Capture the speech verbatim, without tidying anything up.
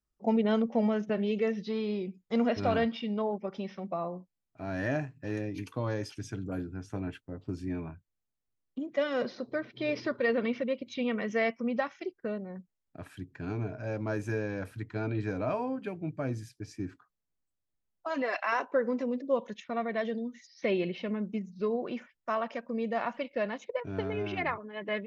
Combinando com umas amigas de ir num Ah, restaurante novo aqui em São Paulo. ah, é? É, e qual é a especialidade do restaurante? Qual é a cozinha lá? Então, eu super fiquei surpresa, nem sabia que tinha, mas é comida africana. Africana? É, mas é africana em geral ou de algum país específico? Olha, a pergunta é muito boa, pra te falar a verdade, eu não sei. Ele chama bizu e fala que é comida africana. Acho que deve ser meio Ah, geral, né? Deve